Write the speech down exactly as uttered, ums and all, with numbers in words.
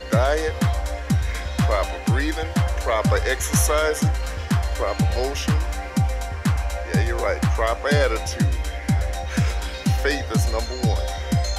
diet, proper breathing, proper exercising, proper motion. Yeah, you're right, proper attitude. Faith is number one.